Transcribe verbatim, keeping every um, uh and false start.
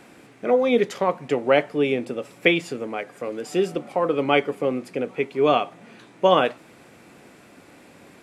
I don't want you to talk directly into the face of the microphone. This is the part of the microphone that's going to pick you up, but